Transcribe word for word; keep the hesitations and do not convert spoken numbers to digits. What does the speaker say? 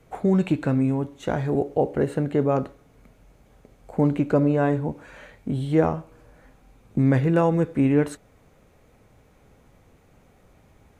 खून की कमी हो, चाहे वो ऑपरेशन के बाद खून की कमी आए हो या महिलाओं में पीरियड्स